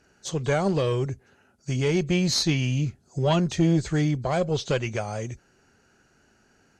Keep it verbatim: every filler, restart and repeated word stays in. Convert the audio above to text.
So download the A B C one two three Bible Study Guide